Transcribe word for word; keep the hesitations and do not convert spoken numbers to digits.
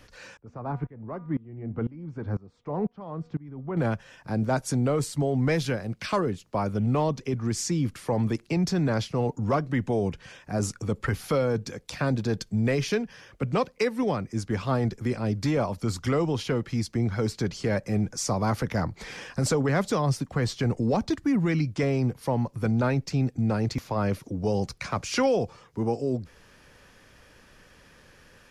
The South African Rugby Union believes it has a strong chance to be the winner, and that's in no small measure encouraged by the nod it received from the International Rugby Board as the preferred candidate nation. But not everyone is behind the idea of this global showpiece being hosted here in South Africa. And so we have to ask the question, what did we really gain from the nineteen ninety-five World Cup? Sure, we were all